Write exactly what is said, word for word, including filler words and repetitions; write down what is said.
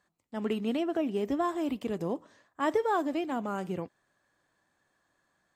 நம்முடைய நினைவுகள் எதுவாக இருக்கிறதோ அதுவாகவே நாம் ஆகிறோம்.